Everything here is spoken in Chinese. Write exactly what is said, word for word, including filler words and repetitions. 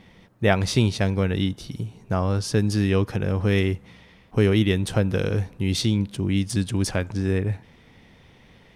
两性相关的议题，然后甚至有可能会会有一连串的女性主义自助餐之类的。